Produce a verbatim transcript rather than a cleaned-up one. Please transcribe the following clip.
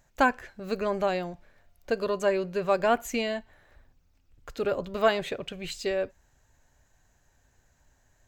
Tak wyglądają tego rodzaju dywagacje, które odbywają się oczywiście